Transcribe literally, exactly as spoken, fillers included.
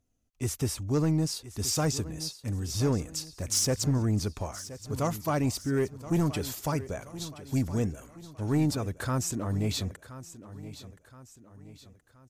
It's this willingness, decisiveness, and resilience that sets Marines apart. With our fighting spirit, we don't just fight battles, we win them. Marines are the constant our nation